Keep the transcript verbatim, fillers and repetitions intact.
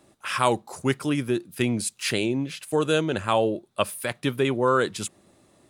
how quickly the things changed for them and how effective they were at just